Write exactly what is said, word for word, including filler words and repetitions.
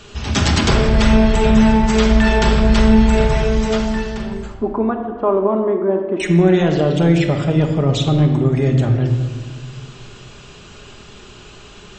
حکومت طالبان میگوید که شماری از اعضای شاخه خراسان گروهی دولت